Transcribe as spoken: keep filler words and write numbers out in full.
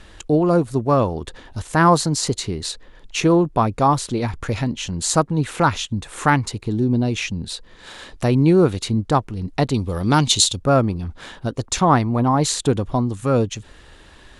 All over the world, a thousand cities, chilled by ghastly apprehension, suddenly flashed into frantic illuminations. They knew of it in Dublin, Edinburgh, Manchester, Birmingham, at the time when I stood upon the verge of